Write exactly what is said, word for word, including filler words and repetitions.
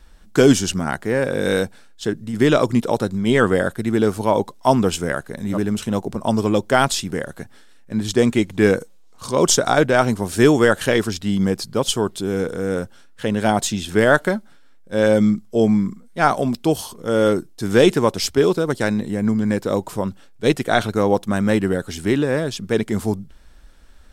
keuzes maken. Hè. Uh, ze, die willen ook niet altijd meer werken. Die willen vooral ook anders werken. En die ja. willen misschien ook op een andere locatie werken. En dus denk ik de grootste uitdaging van veel werkgevers die met dat soort uh, uh, generaties werken. Um, om, ja, om toch uh, te weten wat er speelt. Hè. Wat jij, jij noemde net ook van, weet ik eigenlijk wel wat mijn medewerkers willen? Hè? Ben ik in vo-